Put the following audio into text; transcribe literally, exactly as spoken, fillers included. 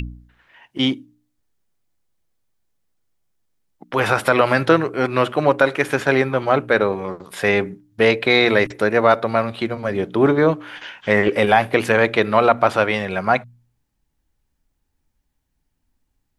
Y pues hasta el momento no no es como tal que esté saliendo mal, pero se ve que la historia va a tomar un giro medio turbio. El, el ángel se ve que no la pasa bien en la máquina.